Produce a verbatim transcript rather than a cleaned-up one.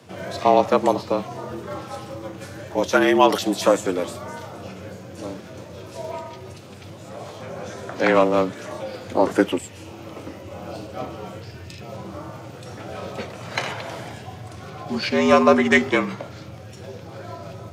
Biz kahvaltı yapmadık da. Poğaça neyimi aldık şimdi çay söyleriz. Eyvallah abi. Afiyet olsun. Bu şeyin yanına bir gidelim diyorum.